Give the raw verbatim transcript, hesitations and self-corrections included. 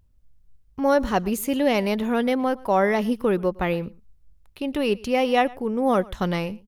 মই ভাবিছিলো এনেধৰণে মই কৰ ৰাহি কৰিব পাৰিম, কিন্তু এতিয়া ইয়াৰ কোনো অৰ্থ নাই।